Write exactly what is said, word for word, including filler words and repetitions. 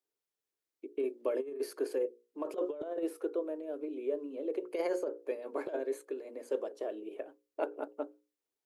एक बड़े रिस्क से, मतलब बड़ा रिस्क तो मैंने अभी लिया नहीं है, लेकिन कह सकते हैं बड़ा रिस्क लेने से बचा लिया।